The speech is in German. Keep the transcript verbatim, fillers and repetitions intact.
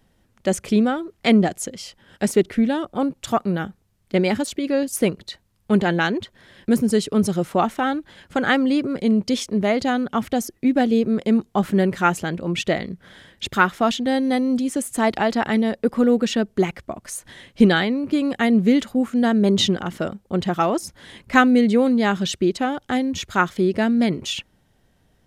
Das Klima ändert sich. Es wird kühler und trockener. Der Meeresspiegel sinkt. Und an Land müssen sich unsere Vorfahren von einem Leben in dichten Wäldern auf das Überleben im offenen Grasland umstellen. Sprachforschende nennen dieses Zeitalter eine ökologische Blackbox. Hinein ging ein wildrufender Menschenaffe und heraus kam Millionen Jahre später ein sprachfähiger Mensch.